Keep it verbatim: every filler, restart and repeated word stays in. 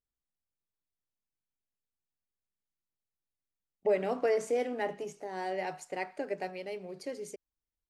Bueno, puede ser un artista de abstracto, que también hay muchos, y se